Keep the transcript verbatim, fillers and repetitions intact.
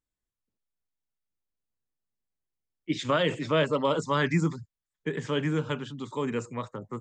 Ich weiß, ich weiß, aber es war halt diese, es war diese halt bestimmte Frau, die das gemacht hat.